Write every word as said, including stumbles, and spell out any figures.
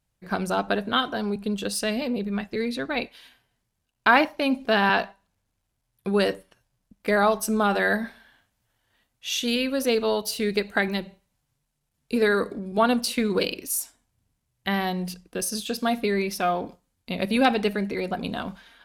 comes up, but if not, then we can just say, hey, maybe my theories are right. I think that with Geralt's mother, she was able to get pregnant either one of two ways. And this is just my theory, so if you have a different theory, let me know.